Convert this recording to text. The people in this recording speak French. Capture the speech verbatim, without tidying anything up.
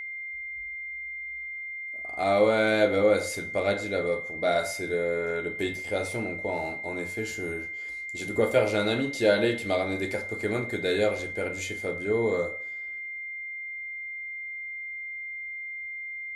Ah ouais, bah ouais, c'est le paradis là-bas. Pour... Bah, c'est le, le pays de création, donc quoi, en, en effet, je, j'ai de quoi faire. J'ai un ami qui est allé, qui m'a ramené des cartes Pokémon que d'ailleurs j'ai perdu chez Fabio. euh,